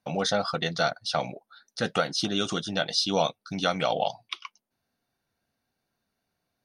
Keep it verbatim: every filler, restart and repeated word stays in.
莫山核电站项目在短期内有所进展的希望更加渺茫。